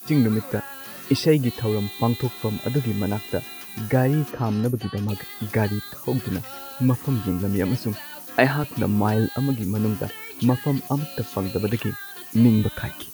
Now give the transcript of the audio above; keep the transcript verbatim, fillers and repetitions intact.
ꯆꯤꯡ ꯅꯨꯃꯤꯠꯇ ꯏꯁꯩꯒꯤ ꯊꯧꯔꯝ ꯄꯥꯡꯊꯣꯛꯐꯝ ꯑꯗꯨꯒꯤ ꯃꯅꯥꯛꯇ ꯒꯥꯔꯤ ꯈꯥꯝꯅꯕꯒꯤꯗꯃꯛ ꯒꯥꯔꯤ ꯊꯧꯗꯨꯅ ꯃꯐꯝ ꯌꯦꯡꯂꯝꯃꯤ ꯑꯃꯁꯨꯡ ꯑꯩꯍꯥꯛꯅ ꯃꯥꯏꯜ ꯑꯃꯒꯤ ꯃꯅꯨꯡꯗ ꯃꯐꯝ ꯑꯃꯠꯇ ꯐꯪꯗꯕꯗꯒꯤ ꯅꯤꯡꯕ ꯀꯥꯏꯈꯤ ꯫